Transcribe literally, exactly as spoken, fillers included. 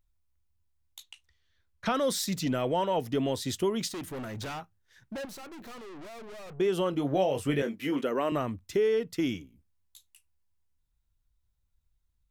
Kano City na one of the most historic states for Naija. Dem sabi Kano well well based on the walls wey dem build around am tey tey.